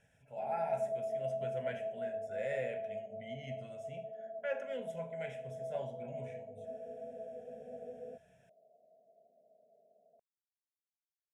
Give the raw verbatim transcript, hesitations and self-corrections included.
clássico, assim, umas coisas mais tipo Led Zeppelin, Beatles, assim. Mas também uns rock mais tipo assim, sabe, os grunge, uns